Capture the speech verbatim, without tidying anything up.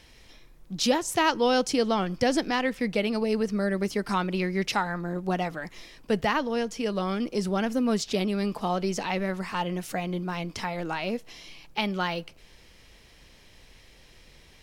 Just that loyalty alone, doesn't matter if you're getting away with murder with your comedy or your charm or whatever, but that loyalty alone is one of the most genuine qualities I've ever had in a friend in my entire life. And like,